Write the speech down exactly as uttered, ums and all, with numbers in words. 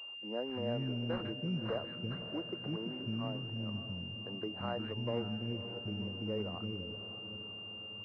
The young man descended the steps with the queen behind him, and behind the moat of the gate.